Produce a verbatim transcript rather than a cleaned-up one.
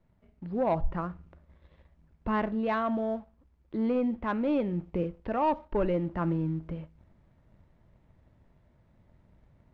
vuota. Parliamo lentamente, troppo lentamente.